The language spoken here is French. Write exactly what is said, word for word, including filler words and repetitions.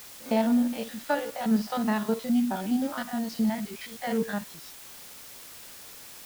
terme est toutefois le terme standard retenu par l'Union internationale de cristallographie.